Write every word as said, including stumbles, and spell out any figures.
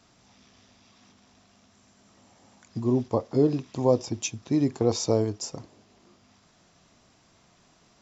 группа л двадцать четыре красавица